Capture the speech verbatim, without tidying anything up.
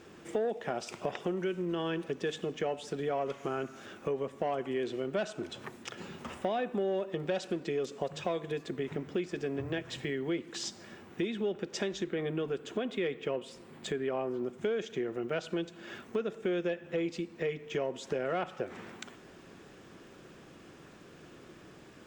forecast one hundred and nine additional jobs to the Isle of Man over five years of investment. Five more investment deals are targeted to be completed in the next few weeks. These will potentially bring another twenty-eight jobs to the island in the first year of investment, with a further eighty-eight jobs thereafter.